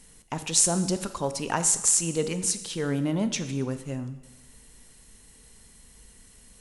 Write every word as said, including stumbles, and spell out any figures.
After some difficulty, I succeeded in securing an interview with him.